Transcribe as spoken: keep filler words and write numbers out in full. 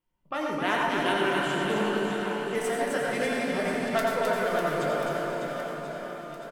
तपाईँ राति राम्ररी सुन्नु, त्यसैले चाहिँ दिनैदिन भरि ठट्ट